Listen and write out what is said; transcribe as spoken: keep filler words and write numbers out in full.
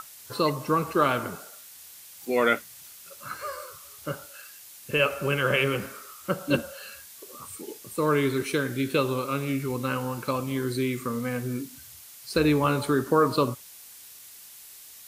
Self drunk driving. Florida. Yep, Winter Haven. Authorities are sharing details of an unusual nine one one call New Year's Eve from a man who said he wanted to report himself